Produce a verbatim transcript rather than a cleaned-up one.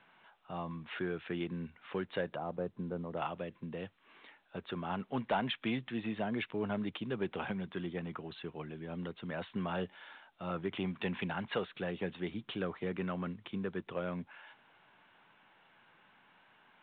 ähm, für, für jeden Vollzeitarbeitenden oder Arbeitende äh, zu machen. Und dann spielt, wie Sie es angesprochen haben, die Kinderbetreuung natürlich eine große Rolle. Wir haben da zum ersten Mal äh, wirklich den Finanzausgleich als Vehikel auch hergenommen, Kinderbetreuung